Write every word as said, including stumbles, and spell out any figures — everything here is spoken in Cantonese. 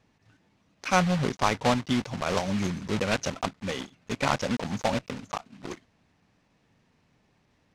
攤開佢快乾啲，同埋晾完唔會有一陣噏味。你家陣咁放一定發唔會。